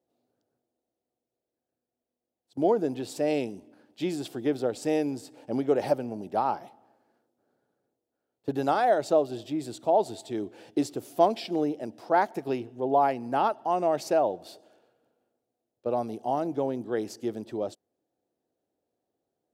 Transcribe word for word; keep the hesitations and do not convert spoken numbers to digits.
It's more than just saying Jesus forgives our sins and we go to heaven when we die. To deny ourselves as Jesus calls us to is to functionally and practically rely not on ourselves, but on the ongoing grace given to us